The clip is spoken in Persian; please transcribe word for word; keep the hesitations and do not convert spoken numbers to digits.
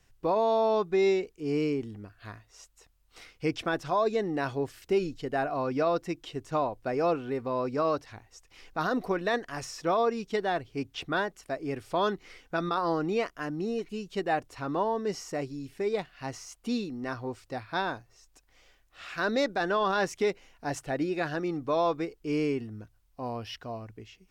باب علم هست. حکمت‌های نهفته‌ای که در آیات کتاب و یا روایات هست و هم کلاً اسراری که در حکمت و عرفان و معانی عمیقی که در تمام صحیفه هستی نهفته هست، همه بنا هست که از طریق همین باب علم آشکار بشه.